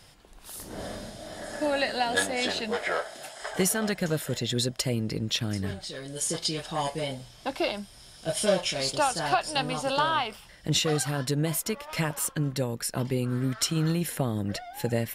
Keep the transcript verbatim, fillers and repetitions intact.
Poor little Alsatian. This undercover footage was obtained in China. In the city of Harbin. Look at him. A fur trader starts cutting him, he's alive. And shows how domestic cats and dogs are being routinely farmed for their